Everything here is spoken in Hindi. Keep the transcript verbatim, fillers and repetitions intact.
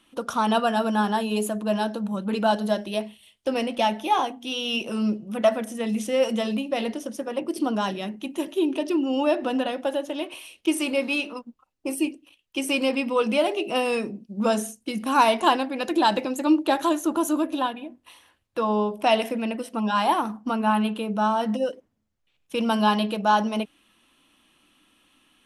तो खाना बना बनाना ये सब करना तो बहुत बड़ी बात हो जाती है। तो मैंने क्या किया कि अम, फटाफट से जल्दी से जल्दी पहले तो सबसे पहले कुछ मंगा लिया कि ताकि इनका जो मुंह है बंद रहे, पता चले किसी ने भी किसी किसी ने भी बोल दिया ना कि अ, बस कि खाए खाना पीना तो खिला दे कम से कम, क्या खा सूखा सूखा खिला रही है। तो पहले फिर मैंने कुछ मंगाया। मंगाने के बाद फिर मंगाने के बाद मैंने